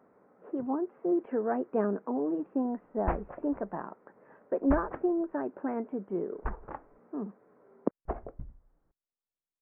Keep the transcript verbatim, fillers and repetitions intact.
He wants me to write down only things that I think about, but not things I plan to do. Hmm.